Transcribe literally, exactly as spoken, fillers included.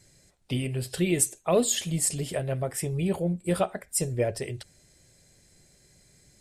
Die Industrie ist ausschließlich an der Maximierung ihrer Aktienwerte interessiert.